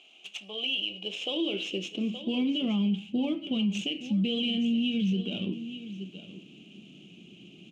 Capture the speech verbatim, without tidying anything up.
believe the solar system formed around four point six billion years ago.